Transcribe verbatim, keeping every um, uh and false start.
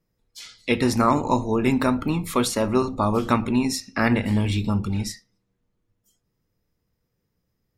It is now a holding company for several power companies and energy companies.